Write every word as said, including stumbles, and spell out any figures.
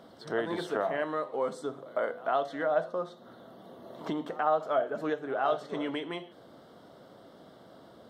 It's very I think distraught. It's the camera or it's the... Alright, Alex, are your eyes closed? Can you... Alex, alright, that's what we have to do. Alex, can you meet me?